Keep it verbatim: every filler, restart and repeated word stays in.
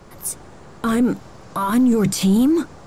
I'm on your team?